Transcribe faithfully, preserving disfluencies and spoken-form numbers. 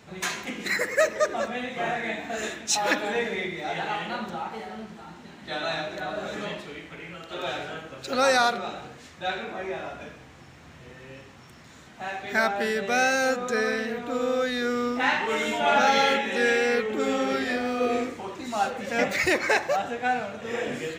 चलो यार happy birthday to you, birthday to you, happy